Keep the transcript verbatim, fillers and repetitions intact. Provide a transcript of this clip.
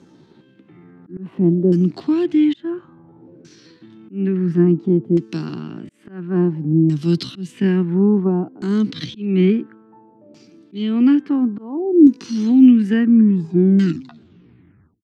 Ça donne quoi déjà? Ne vous inquiétez pas, ça va venir. Votre cerveau va imprimer. Mais en attendant, nous pouvons nous amuser.